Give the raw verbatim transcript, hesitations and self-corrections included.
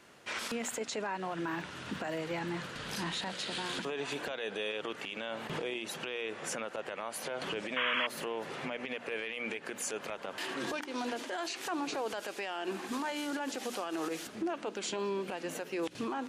Este ceva normal, cu părerea mea, așa ceva. Verificare de rutină, e spre sănătatea noastră, spre binele nostru, mai bine prevenim decât să tratăm. Ultima dată, cam așa o dată pe an, mai la începutul anului, dar totuși îmi place să fiu.